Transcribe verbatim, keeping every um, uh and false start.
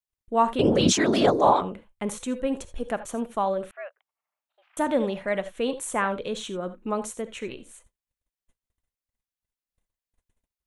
Walking leisurely along and stooping to pick up some fallen fruit, he suddenly heard a faint sound issue amongst the trees.